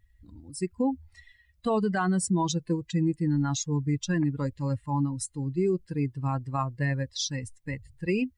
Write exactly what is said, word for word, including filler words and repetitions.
muziku. To od danas možete učiniti na naš uobičajeni broj telefona u studiju tri dva dva devet šest pet tri